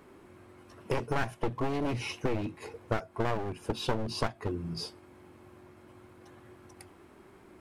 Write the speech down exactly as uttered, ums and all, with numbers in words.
It left a greenish streak that glowed for some seconds.